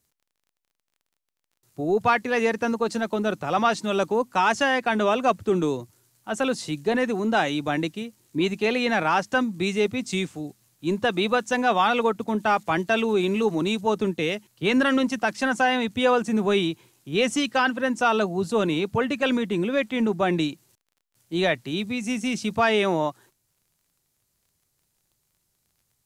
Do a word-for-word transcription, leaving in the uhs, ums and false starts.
పువ్వు పార్టీలో చేరేతందుకు వచ్చిన కొందరు తలమాసినోళ్లకు కాషాయ కండువాలు కప్పుతుండు. అసలు సిగ్గనేది ఉందా ఈ బండికి? మీదికెళ్ళి ఈయన రాష్ట్రం బీజేపీ చీఫు. ఇంత బీభత్సంగా వానలు కొట్టుకుంటా పంటలు ఇండ్లు మునిగిపోతుంటే కేంద్రం నుంచి తక్షణ సాయం ఇప్పియవలసింది పోయి ఏసీ కాన్ఫరెన్స్ హాల్లో కూర్చొని పొలిటికల్ మీటింగ్లు పెట్టిండు బండి. ఇక టీపీసీసీ సిపాయి ఏమో